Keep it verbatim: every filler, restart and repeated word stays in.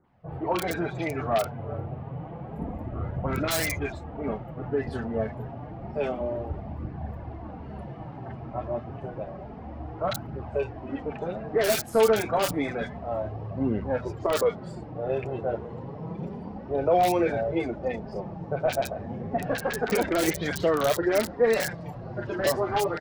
You all you gotta do is change the rod. Or now you just, you know, replace your reactor. So, how about the soda? Huh? It says, did you put soda? Yeah, that's soda and coffee in there. Uh, mm. Yeah, from Starbucks. Uh, yeah, no one wanted to pee in the tank, so. Can I get you to start her up again? Yeah, yeah.